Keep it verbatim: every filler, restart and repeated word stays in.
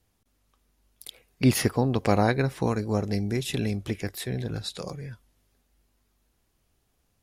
Il secondo paragrafo riguarda invece le implicazioni della storia.